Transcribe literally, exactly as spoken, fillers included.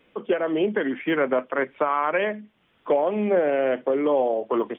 Chiaramente riuscire ad attrezzare con eh, quello, quello che